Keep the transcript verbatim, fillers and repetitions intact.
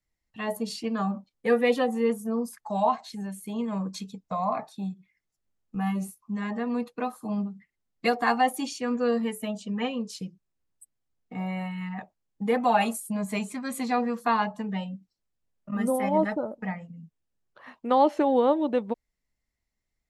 Pra assistir, não. Eu vejo, às vezes, uns cortes, assim, no TikTok, mas nada muito profundo. Eu tava assistindo recentemente The Boys, não sei se você já ouviu falar também. Uma série da Nossa, Prime. nossa, eu amo The Boys.